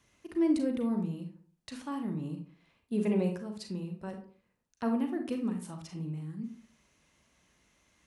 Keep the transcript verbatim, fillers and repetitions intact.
like men to adore me, to flatter me, even to make love to me, but I would never give myself to any man.